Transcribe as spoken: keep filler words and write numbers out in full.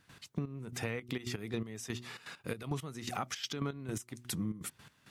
täglich, regelmäßig. Da muss man sich abstimmen. Es gibt